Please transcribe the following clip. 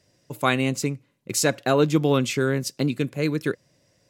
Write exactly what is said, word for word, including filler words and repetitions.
financing, accept eligible insurance, and you can pay with your